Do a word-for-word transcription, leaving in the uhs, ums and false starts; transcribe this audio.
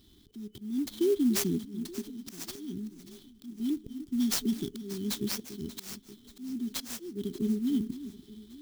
You can then feed himself into the box's tail and then poke nests with it while eyes were closed in order to see what it would around.